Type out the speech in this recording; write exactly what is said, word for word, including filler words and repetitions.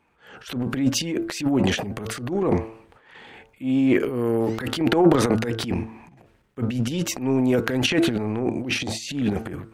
чтобы прийти к сегодняшним процедурам и э, каким-то образом таким победить, ну, не окончательно, но очень сильно